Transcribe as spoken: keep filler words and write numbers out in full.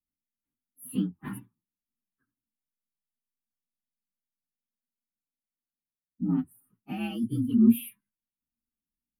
Sim. Nossa, é item de luxo.